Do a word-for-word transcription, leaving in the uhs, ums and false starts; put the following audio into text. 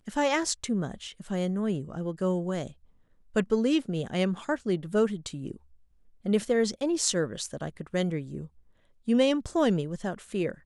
If I ask too much, if I annoy you, I will go away. But believe me, I am heartily devoted to you. And if there is any service that I could render you, you may employ me without fear.